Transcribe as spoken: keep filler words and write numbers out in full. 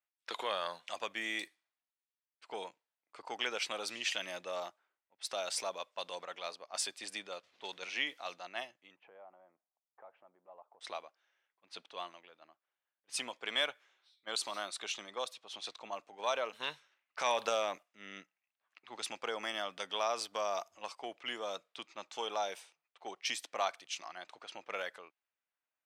Tako je, ja. A pa bi, tako, kako gledaš na razmišljanje, da obstaja slaba pa dobra glasba? A se ti zdi, da to drži ali da ne? In če ja, ne vem, kakšna bi bila lahko slaba, konceptualno gledano. Recimo primer, imeli smo, ne vem, s kakšnimi gosti, pa smo se tako malo pogovarjali, uh-huh. kao da, m, tukaj smo prej omenjali, da glasba lahko vpliva tudi na tvoj life tako čist praktično, ne, tako kot smo prej rekli.